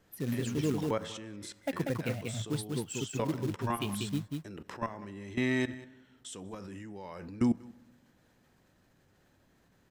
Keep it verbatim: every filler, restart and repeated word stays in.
del suo dolore. Ecco perché questo sottogruppo di concetti